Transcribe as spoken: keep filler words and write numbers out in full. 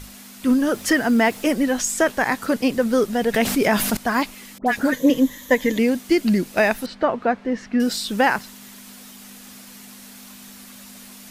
Du er nødt til at mærke ind i dig selv. Der er kun en, der ved, hvad det rigtige er for dig. Der er kun en, der kan leve dit liv. Og jeg forstår godt, det er skide svært.